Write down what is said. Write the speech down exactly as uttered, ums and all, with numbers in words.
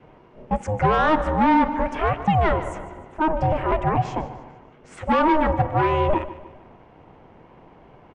It's God's way of protecting us from dehydration, swelling of the brain,